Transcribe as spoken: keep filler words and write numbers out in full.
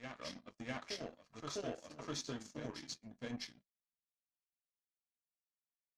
atom of the actual core of Christoph Fleury's invention.